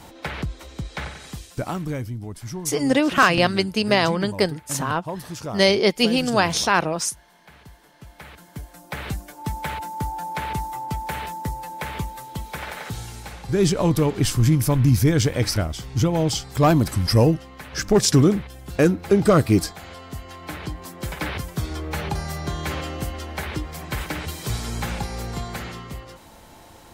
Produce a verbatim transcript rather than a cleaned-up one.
De aandrijving wordt verzorgd. Unrhyw rhai am fynd I mewn yn gyntaf, neu ydy hi'n well aros? Deze auto is voorzien van diverse extra's, zoals climate control, sportstoelen en een carkit.